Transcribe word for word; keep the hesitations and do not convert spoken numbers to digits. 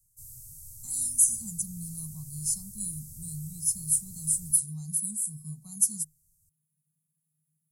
爱因斯坦证明了广义相对论预测出的数值完全符合观测